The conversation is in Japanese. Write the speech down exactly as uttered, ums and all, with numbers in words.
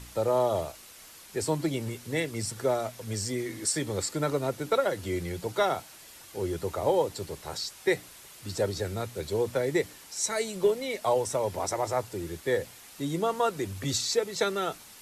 たら、でその時にね水が水水分が少なくなってたら牛乳とかお湯とかをちょっと足してビチャビチャになった状態で最後に青さをバサバサっと入れて、で今までビッシャビシャな